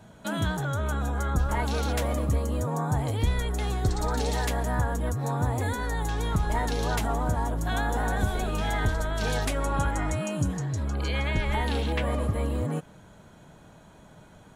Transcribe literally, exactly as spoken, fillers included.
I give you anything you want. Won't need another hundred points. Have you a whole lot of fun. If you want me, I give you anything you need.